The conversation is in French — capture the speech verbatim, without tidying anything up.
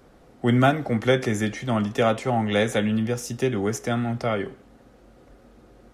Woodman complète les études en littérature anglaise à l'université de Western Ontario.